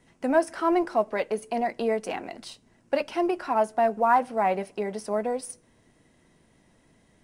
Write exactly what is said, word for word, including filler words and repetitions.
The most common culprit is inner ear damage, but it can be caused by a wide variety of ear disorders.